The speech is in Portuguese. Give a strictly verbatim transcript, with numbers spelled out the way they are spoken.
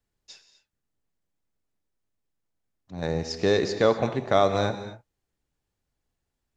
É, isso que é, isso que é o complicado, né?